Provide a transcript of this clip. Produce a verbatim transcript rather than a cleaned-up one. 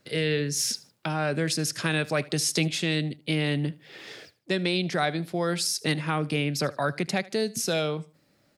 is uh, there's this kind of like distinction in the main driving force and how games are architected. So